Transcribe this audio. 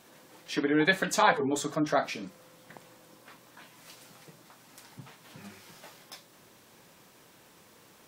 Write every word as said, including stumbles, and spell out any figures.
Should we do a different type of muscle contraction?